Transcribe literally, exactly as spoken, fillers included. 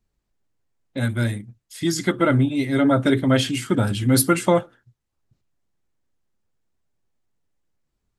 É, velho. Física, pra mim, era a matéria que eu mais tinha dificuldade. Mas pode falar.